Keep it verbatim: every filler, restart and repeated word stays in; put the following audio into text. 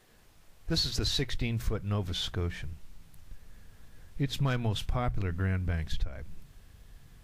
This is the sixteen foot Nova Scotian. It's my most popular Grand Banks type.